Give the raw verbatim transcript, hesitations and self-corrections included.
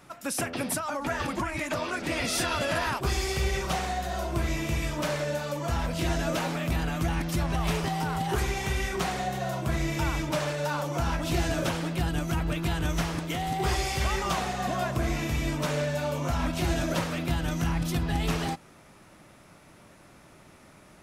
The second time around, we bring it on again, shout it out. We will, we will rock you. Gonna rock, we're gonna rock you, baby. We will, we will rock you. We're gonna rock, we're gonna rock, yeah. We will, we will rock you. We're gonna rock, we're gonna rock you, baby.